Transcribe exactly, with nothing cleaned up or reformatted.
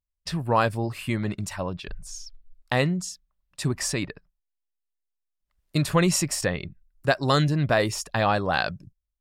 to rival human intelligence and to exceed it. In twenty sixteen, that London-based A I lab